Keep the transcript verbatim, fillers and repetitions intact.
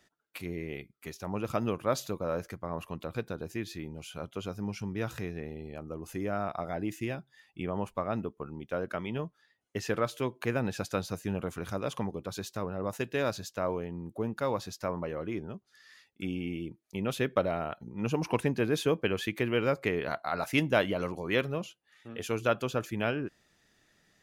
que, que estamos dejando el rastro cada vez que pagamos con tarjeta. Es decir, si nosotros hacemos un viaje de Andalucía a Galicia y vamos pagando por mitad del camino, ese rastro quedan esas transacciones reflejadas como que tú has estado en Albacete, has estado en Cuenca o has estado en Valladolid, ¿no? Y, y no sé, para no somos conscientes de eso, pero sí que es verdad que a, a la Hacienda y a los gobiernos mm. esos datos al final